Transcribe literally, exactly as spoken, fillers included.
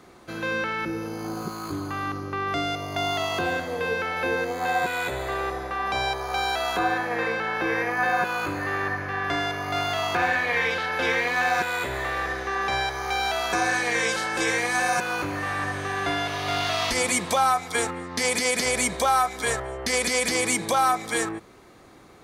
Diddy boppin', diddy diddy boppin', diddy diddy boppin'.